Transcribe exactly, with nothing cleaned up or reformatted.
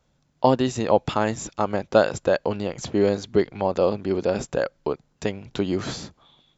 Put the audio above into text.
all this he opines are methods that only experienced brick model builders that would think to use